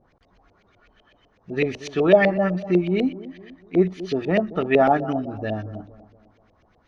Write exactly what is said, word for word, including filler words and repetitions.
Deg teswiɛin am tigi i d-tettbin ṭṭbiɛa n umdan.